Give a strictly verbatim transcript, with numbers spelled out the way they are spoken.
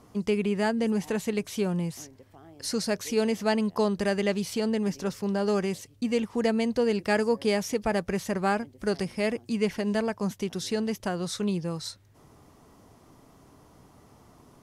integridad de nuestras elecciones. Sus acciones van en contra de la visión de nuestros fundadores y del juramento del cargo que hace para preservar, proteger y defender la Constitución de Estados Unidos.